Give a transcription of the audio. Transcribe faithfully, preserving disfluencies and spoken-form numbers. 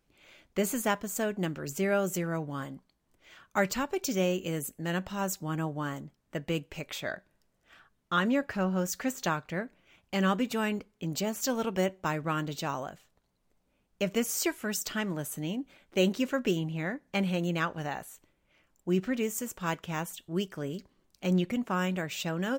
This is episode number zero zero one. Our topic today is Menopause one oh one, the big picture. I'm your co-host, Chris Doctor, and I'll be joined in just a little bit by Rhonda Jolliffe. If this is your first time listening, thank you for being here and hanging out with us. We produce this podcast weekly, and you can find our show notes